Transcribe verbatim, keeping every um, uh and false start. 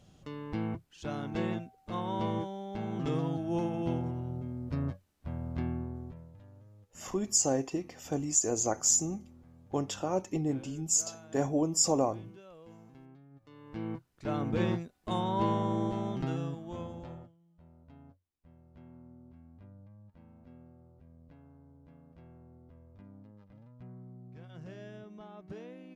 shining on the wall. Frühzeitig verließ er Sachsen und trat in den Dienst der Hohenzollern. Climbing on the wall. Can I hear my baby?